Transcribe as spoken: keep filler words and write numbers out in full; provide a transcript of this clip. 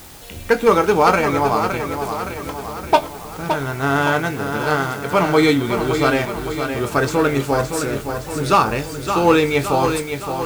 Cattura carte barre e andiamo avanti. E poi non voglio aiuti, voglio usare, voglio fare solo le mie forze. Usare? Solo le mie forze.